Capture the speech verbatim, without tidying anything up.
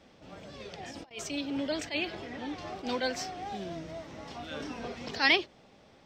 spicy noodles खाइए, noodles खाने